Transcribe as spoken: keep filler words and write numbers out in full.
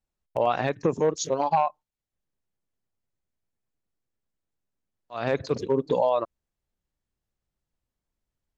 هو هيكتور فورد صراحه. هو هيكتور فورد اه